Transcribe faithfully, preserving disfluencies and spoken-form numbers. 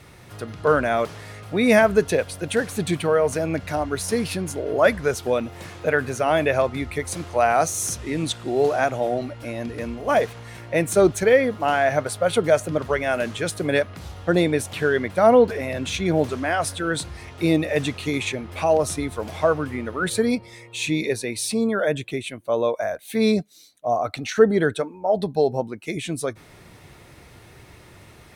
to burnout, we have the tips, the tricks, the tutorials, and the conversations like this one that are designed to help you kick some class in school, at home, and in life. And so today I have a special guest I'm going to bring on in just a minute. Her name is Carrie McDonald, and she holds a master's in education policy from Harvard University. She is a senior education fellow at F E E, uh, a contributor to multiple publications like